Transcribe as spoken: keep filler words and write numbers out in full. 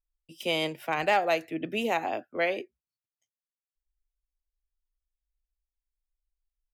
we can find out, like through the Beehive, right?